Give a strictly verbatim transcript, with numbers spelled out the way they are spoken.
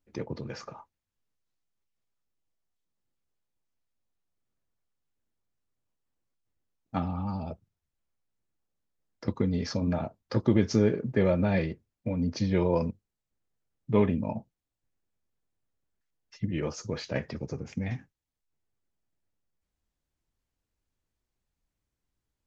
っていうことですか？ああ、特にそんな特別ではない、もう日常通りの日々を過ごしたいということですね。